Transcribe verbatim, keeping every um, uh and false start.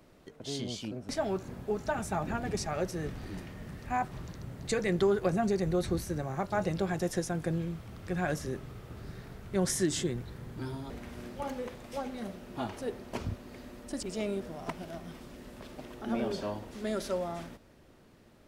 视讯。像我我大嫂她那个小儿子，他九点多晚上九点多出事的嘛，他八点多还在车上跟跟他儿子用视讯。啊。外面外面啊，这这几件衣服啊，啊没有收，没有收啊。